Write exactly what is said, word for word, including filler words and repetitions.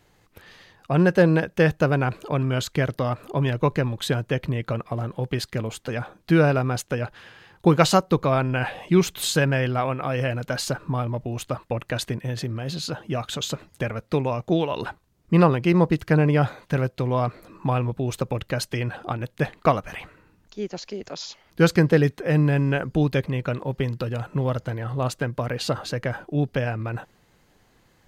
Anneten tehtävänä on myös kertoa omia kokemuksiaan tekniikan alan opiskelusta ja työelämästä, ja kuinka sattukaan just se meillä on aiheena tässä Maailmapuusta podcastin ensimmäisessä jaksossa. Tervetuloa kuulolle. Minä olen Kimmo Pitkänen ja tervetuloa Maailmapuusta podcastiin Annette Kalperi. Kiitos, kiitos. Työskentelit ennen puutekniikan opintoja nuorten ja lasten parissa sekä U P M:n